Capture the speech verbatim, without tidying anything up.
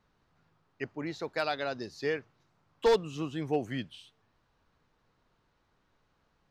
E por isso eu quero agradecer todos os envolvidos.